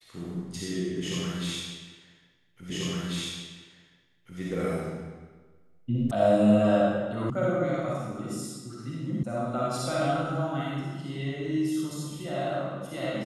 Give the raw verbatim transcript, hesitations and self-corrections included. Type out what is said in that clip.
Tipo, te deixou mais, me deixou mais vidrado. É, eu nunca joguei Path of This, curti muito, então eu tava esperando realmente que eles fossem fiel, fiéis